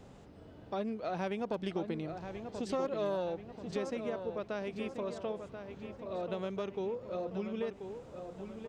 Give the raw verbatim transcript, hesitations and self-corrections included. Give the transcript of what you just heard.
And uh, having a public opinion. So sir, uh, जैसे कि आपको पता है कि फर्स्ट ऑफ नवंबर को बुलबुले